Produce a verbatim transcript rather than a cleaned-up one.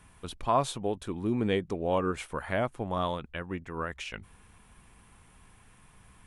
It was possible to illuminate the waters for half a mile in every direction.